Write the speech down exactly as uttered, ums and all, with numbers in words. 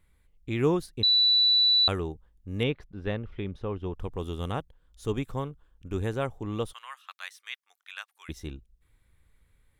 Eros আৰু next gen ফিল্মছৰ যৌথ প্ৰযোজনাত ছবিখন দুহেজাৰ ষোল্ল চনৰ সাতাইশ মে'ত মুক্তি লাভ কৰিছিল।